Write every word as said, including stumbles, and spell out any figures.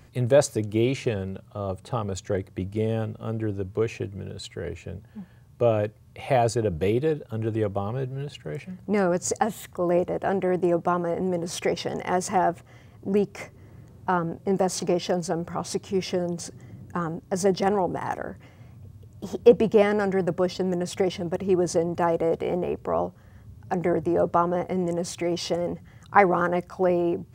investigation of Thomas Drake began under the Bush administration, mm. but has it abated under the Obama administration? No, it's escalated under the Obama administration, as have leak um, investigations and prosecutions um, as a general matter. He, it began under the Bush administration, but he was indicted in April under the Obama administration. Ironically,